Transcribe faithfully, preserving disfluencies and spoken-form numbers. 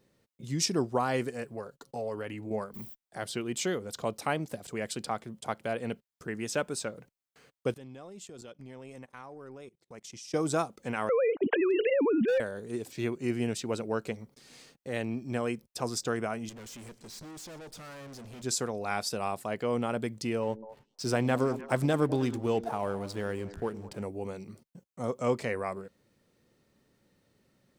you should arrive at work already warm. Absolutely true. That's called time theft. We actually talked talked about it in a previous episode. But then Nellie shows up nearly an hour late. Like, she shows up an hour late if she, even if she wasn't working. And Nellie tells a story about, you know, she hit the snooze several times, and he just sort of laughs it off, like, oh, not a big deal. Says, I never, I've never believed willpower was very important in a woman. O- okay, Robert.